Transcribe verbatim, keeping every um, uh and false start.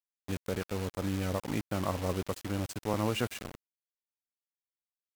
للفريق الوطني رقم اثنان الرابطة بين تطوان وشفشاون.